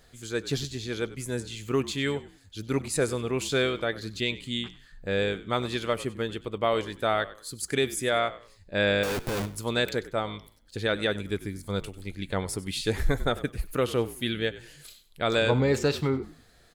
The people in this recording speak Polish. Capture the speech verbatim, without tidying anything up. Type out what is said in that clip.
że cieszycie się, że biznes dziś wrócił, że drugi sezon ruszył, także dzięki. Mam nadzieję, że wam się będzie podobało, jeżeli tak, subskrypcja, ten dzwoneczek tam, chociaż ja, ja nigdy tych dzwoneczków nie klikam osobiście, nawet jak proszę w filmie, ale... Bo my jesteśmy